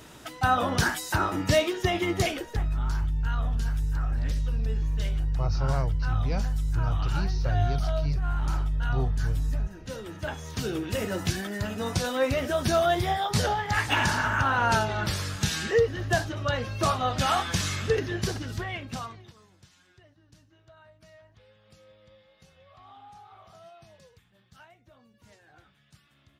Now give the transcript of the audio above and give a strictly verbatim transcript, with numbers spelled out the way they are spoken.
Послал тебя на три советские буквы.